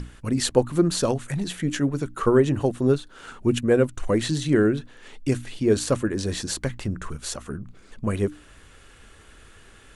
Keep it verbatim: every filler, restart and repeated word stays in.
But he spoke of himself and his future with a courage and hopefulness which men of twice his years, if he has suffered as I suspect him to have suffered, might have